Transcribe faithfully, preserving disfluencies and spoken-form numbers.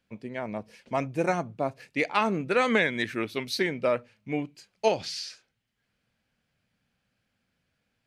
någonting annat. Man drabbas. Det är andra människor som syndar mot oss.